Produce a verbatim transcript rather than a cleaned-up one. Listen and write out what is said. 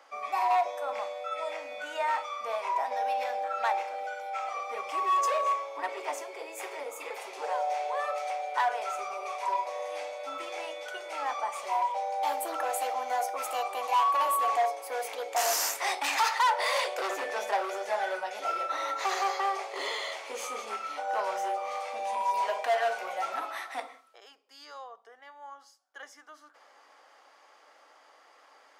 Nada como un día de editando vídeos normal y corriente. ¿Pero qué biches? ¿Una aplicación que dice predecir el futuro? ¿What? A ver, señorito, dime qué me va a pasar. En cinco segundos usted tendrá trescientos suscriptores. trescientos traviesos, ya me lo imagino yo. Sí, como si los perros fueran, ¿no? Hey, tío, tenemos trescientos suscriptores.